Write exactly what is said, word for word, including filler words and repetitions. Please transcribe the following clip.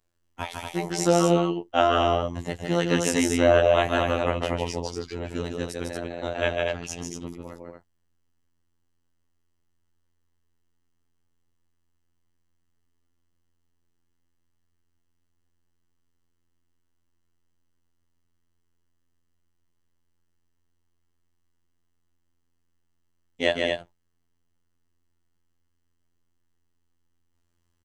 I think so. Um, I feel like I say that I have that on Russian subscription. I feel like that's been advertised before. Yeah, yeah.